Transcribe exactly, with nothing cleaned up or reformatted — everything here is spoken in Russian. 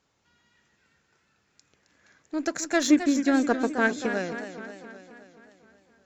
ну так скажи пизденка попахивает